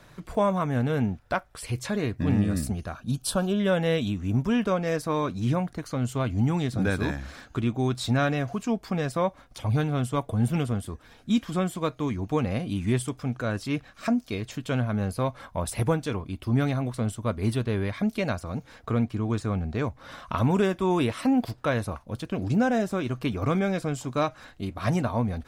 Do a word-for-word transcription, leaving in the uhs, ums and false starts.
포함하면은 딱 세 차례뿐이었습니다. 음. 이천일 년에 이 윈블던에서 이형택 선수와 윤용일 선수, 네네. 그리고 지난해 호주 오픈에서 정현 선수와 권순우 선수, 이 두 선수가 또 이번에 이 유에스 오픈까지 함께 출전을 하면서 어, 세 번째로 이 두 명의 한국 선수가 메이저 대회에 함께 나선 그런 기록을 세웠는데요. 아무래도 이 한 국가에서 어쨌든 우리나라에서 이렇게 여러 명의 선수가 이 많이 나오면